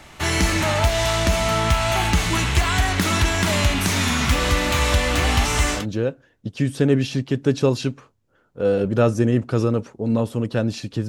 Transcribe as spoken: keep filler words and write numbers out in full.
Bence iki üç sene bir şirkette çalışıp e, biraz deneyim kazanıp ondan sonra kendi şirketi